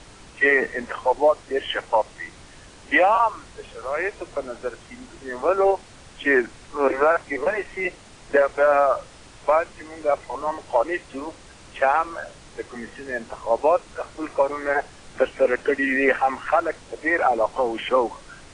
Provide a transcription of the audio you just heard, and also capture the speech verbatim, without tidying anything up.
چې انتخابات ډېر شفاف وي. بیا هم د شرایطو په نظر کې نیولو چې ضرورت کې ونیسي باید چې موږ افغانان قانع شو چې هم د کمیسیون انتخابات خپل کارونه ترسره کړي دي، هم خلک په ډېر علاقه او شوق